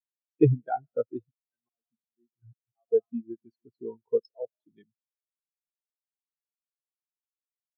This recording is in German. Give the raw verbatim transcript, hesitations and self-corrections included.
Herzlichen Dank, dass ich die Gelegenheit habe, diese Diskussion kurz aufzunehmen.